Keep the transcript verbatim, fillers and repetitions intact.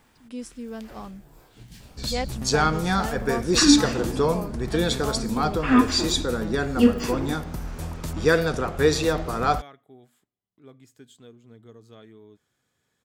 Τζάμια, επενδύσεις καθρεπτών, βιτρίνες καταστημάτων, λεξίσφαιρα, γυάλινα μπαλκόνια, γυάλινα τραπέζια, παράθυρα. Logistyczne różnego rodzaju.